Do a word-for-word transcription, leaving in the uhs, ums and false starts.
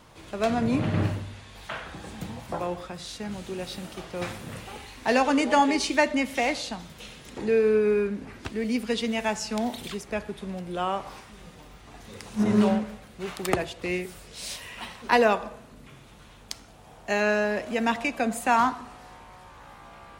Ça va, mamie? Baruch Hashem, Odou Hashem Kitov. Alors, on est dans Meshivat Nefesh, le, le livre Régénération. J'espère que tout le monde l'a. Sinon, vous pouvez l'acheter. Alors, il euh, y a marqué comme ça.